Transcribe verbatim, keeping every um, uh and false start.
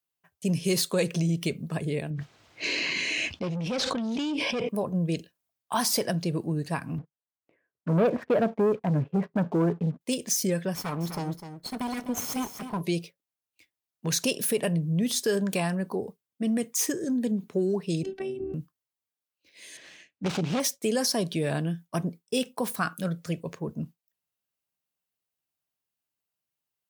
din hest går ikke lige igennem barrieren. Lad din hest gå lige hen, hvor den vil, også selvom det er ved udgangen. Normalt sker der det, at når hesten er gået en del cirkler samme sted, så vælger den selv at gå væk. Måske finder den et nyt sted, den gerne vil gå, men med tiden vil den bruge hele banen. Hvis en hest stiller sig i et hjørne, og den ikke går frem, når du driver på den,